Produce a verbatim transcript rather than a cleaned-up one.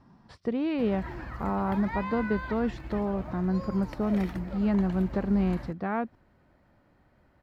быстрее, а, наподобие той, что там информационная гигиена в интернете, да.